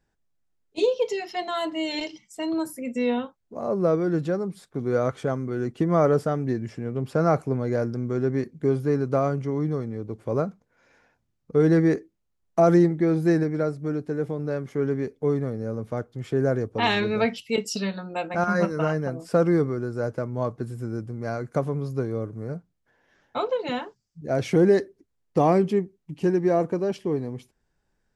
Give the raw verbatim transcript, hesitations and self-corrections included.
İyi gidiyor, fena değil. Senin nasıl gidiyor? Vallahi böyle canım sıkılıyor akşam böyle. Kimi arasam diye düşünüyordum. Sen aklıma geldin. Böyle bir Gözde ile daha önce oyun oynuyorduk falan. Öyle bir arayayım Gözde ile biraz böyle telefonda hem şöyle bir oyun oynayalım. Farklı bir şeyler yapalım Yani bir dedim. vakit geçirelim dedik, kafa Aynen aynen. dağıtalım. Sarıyor böyle zaten muhabbeti de dedim ya. Kafamızı da yormuyor. Olur ya. Ya şöyle daha önce bir kere bir arkadaşla oynamıştım.